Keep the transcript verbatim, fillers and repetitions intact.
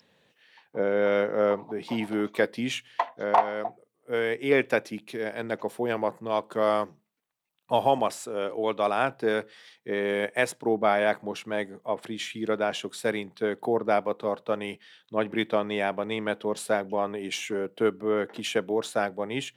hívőket is, éltetik ennek a folyamatnak a Hamas oldalát. Ezt próbálják most meg a friss híradások szerint kordába tartani Nagy-Britanniában, Németországban és több kisebb országban is.